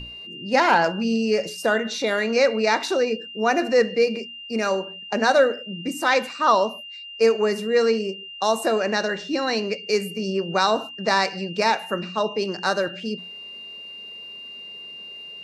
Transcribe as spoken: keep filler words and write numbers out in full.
yeah, we started sharing it. We actually, one of the big, you know, another, besides health, it was really also another healing is the wealth that you get from helping other people.